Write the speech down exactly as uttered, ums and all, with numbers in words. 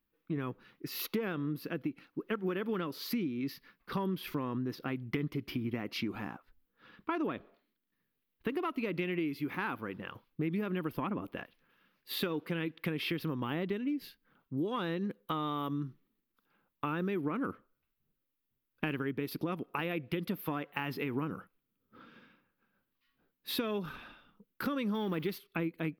you know, stems at the, what everyone else sees comes from this identity that you have. By the way, think about the identities you have right now. Maybe you have never thought about that. So can I, can I share some of my identities? One, um, I'm a runner at a very basic level. I identify as a runner. So coming home, I just, I, I,